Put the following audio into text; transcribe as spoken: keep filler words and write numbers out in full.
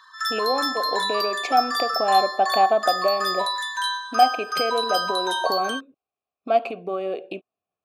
Luwombo obedo cam tekwaro pa kaka Baganda ma kitedo labolo kwon ma kiboyo i